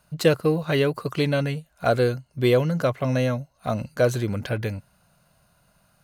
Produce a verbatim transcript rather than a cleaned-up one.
पिज्जाखौ हायाव खोख्लैनानै आरो बेयावनो गाफ्लांनायाव आं गाज्रि मोनथारदों।